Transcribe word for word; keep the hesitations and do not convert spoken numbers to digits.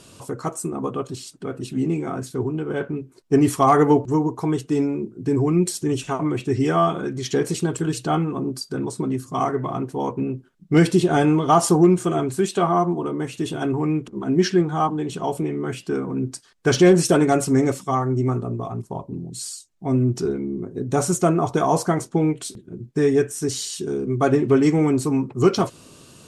für Katzen, aber deutlich, deutlich weniger als für Hundewelpen. Denn die Frage, wo, wo bekomme ich den, den Hund, den ich haben möchte, her, die stellt sich natürlich dann und dann muss man die Frage beantworten, möchte ich einen Rassehund von einem Züchter haben oder möchte ich einen Hund, einen Mischling haben, den ich aufnehmen möchte? Und da stellen sich dann eine ganze Menge Fragen, die man dann beantworten muss. Und ähm, das ist dann auch der Ausgangspunkt, der jetzt sich äh, bei den Überlegungen zum Wirtschafts